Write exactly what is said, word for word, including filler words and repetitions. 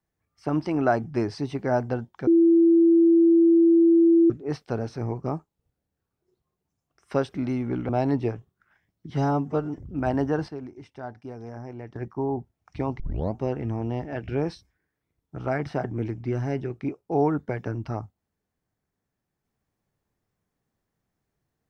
Something like this. शिकायत दर्द का इस तरह से होगा। फर्स्टली विल मैनेजर, यहाँ पर मैनेजर से स्टार्ट किया गया है लेटर को, क्योंकि वहाँ पर इन्होंने एड्रेस राइट साइड में लिख दिया है जो कि ओल्ड पैटर्न था।